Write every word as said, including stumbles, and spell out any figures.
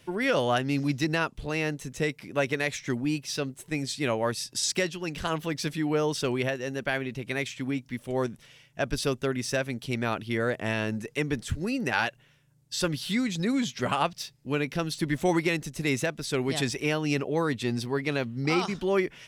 For real. I mean, we did not plan to take like an extra week. Some things, you know, our scheduling conflicts, if you will. So we had ended up having to take an extra week before episode thirty-seven came out here. And in between that, some huge news dropped when it comes to, before we get into today's episode, which yeah. is Alien Origins. We're going to maybe oh. blow you,